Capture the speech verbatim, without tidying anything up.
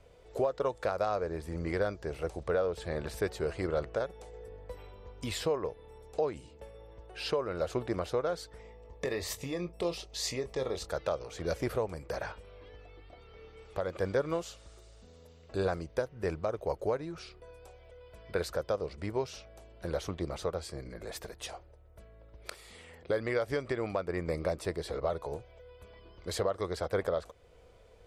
cuatro cadáveres de inmigrantes recuperados en el estrecho de Gibraltar y solo hoy, solo en las últimas horas, trescientos siete rescatados, y la cifra aumentará. Para entendernos, la mitad del barco Aquarius rescatados vivos en las últimas horas en el estrecho. La inmigración tiene un banderín de enganche que es el barco, ese barco que se acerca a las